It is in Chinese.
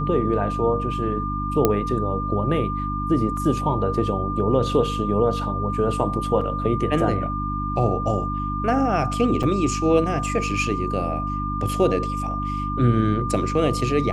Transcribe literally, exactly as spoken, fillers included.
对于来说，就是作为这个国内自己自创的这种游乐设施、游乐场，我觉得算不错的，可以点赞的。哦哦，那听你这么一说，那确实是一个不错的地方。嗯，怎么说呢？其实